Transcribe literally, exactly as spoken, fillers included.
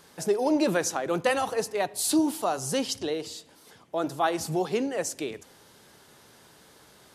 Es ist eine Ungewissheit und dennoch ist er zuversichtlich und weiß, wohin es geht.